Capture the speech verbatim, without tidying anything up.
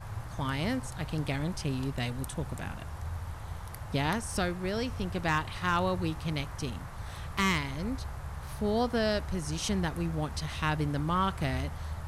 clients, I can guarantee you they will talk about it. Yeah, so really think about how are we connecting. And for the position that we want to have in the market,